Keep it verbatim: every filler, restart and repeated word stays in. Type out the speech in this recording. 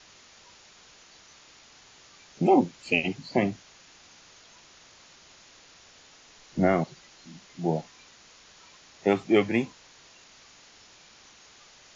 Não, sim, sim. Não, boa. Eu, eu brinco